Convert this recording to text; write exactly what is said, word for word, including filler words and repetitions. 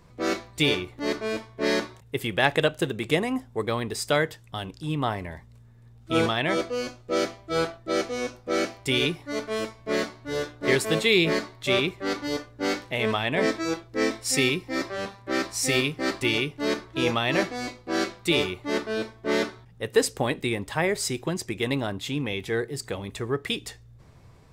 D. If you back it up to the beginning, we're going to start on E minor. E minor, D, here's the G, G, A minor, C, C, D, E minor, D. At this point, the entire sequence beginning on G major is going to repeat.